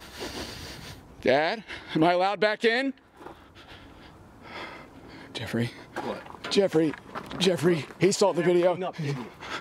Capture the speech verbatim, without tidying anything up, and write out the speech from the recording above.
Dad, am I allowed back in? Jeffrey. What? Jeffrey. Jeffrey, he saw the video.